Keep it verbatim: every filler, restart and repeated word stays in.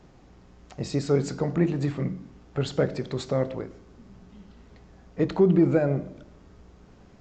You see, so it's a completely different perspective to start with. It could be then